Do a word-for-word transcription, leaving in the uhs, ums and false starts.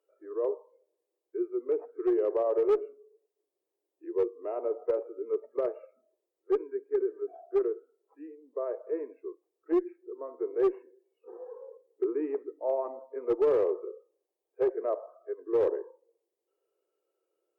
he wrote, is the mystery of our religion. He was manifested in the flesh, vindicated in the spirit, seen by angels, preached among the nations, believed on in the world, taken up in glory.